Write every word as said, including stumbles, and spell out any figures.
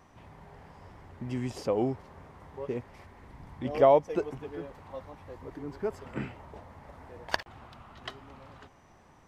Die wie Sau. Okay. Ich glaube. Warte ganz kurz.